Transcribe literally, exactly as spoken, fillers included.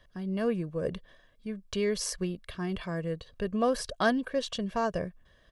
I know you would, you dear, sweet, kind-hearted, but most unchristian father.